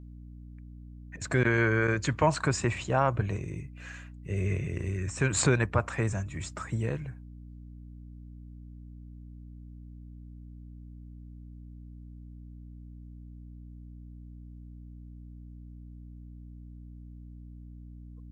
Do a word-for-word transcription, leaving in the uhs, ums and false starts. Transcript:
Est-ce que tu penses que c'est fiable et, et ce, ce n'est pas très industriel?